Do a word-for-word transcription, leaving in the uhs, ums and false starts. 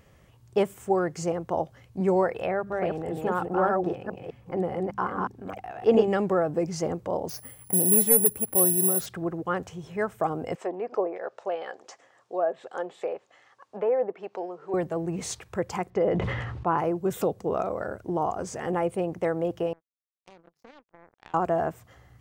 If, for example, your airplane is not working, and then uh, any number of examples, I mean, these are the people you most would want to hear from if a nuclear plant was unsafe. They are the people who are the least protected by whistleblower laws, and I think they're making an example out of